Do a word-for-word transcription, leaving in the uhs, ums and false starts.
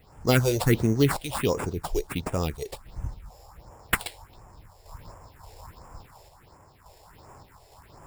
rather than taking risky shots at a twitchy target.